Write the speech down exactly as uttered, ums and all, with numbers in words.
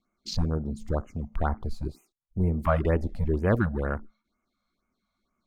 centered instructional practices. We invite educators everywhere